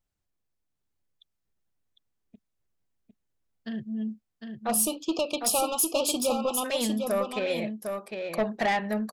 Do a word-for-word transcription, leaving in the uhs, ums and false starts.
Mm, mm, mm, Ho mm. sentito che Ho c'è una sentito che specie di c'è una specie di abbonamento che abbonamento che comprende un